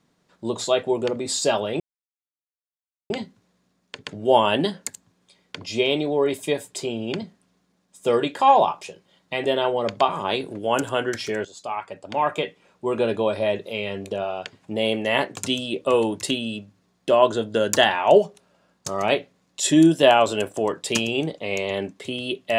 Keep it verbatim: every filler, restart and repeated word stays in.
looks like we're going to be selling one January fifteenth thirty call option. And then I want to buy one hundred shares of stock at the market. We're going to go ahead and uh, name that D O T, Dogs of the Dow, all right, two thousand fourteen, and P